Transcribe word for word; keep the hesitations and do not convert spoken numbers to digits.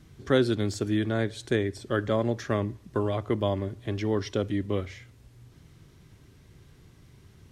Presidents of the United States are Donald Trump, Barack Obama, and George W. Bush.